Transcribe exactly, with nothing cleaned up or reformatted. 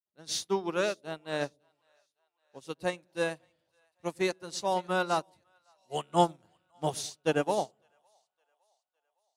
den store, den, och så tänkte profeten Samuel att honom måste det vara.